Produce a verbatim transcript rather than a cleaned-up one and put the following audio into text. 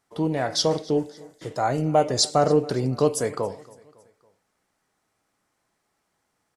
lotuneak sortu eta hainbat esparru trinkotzeko.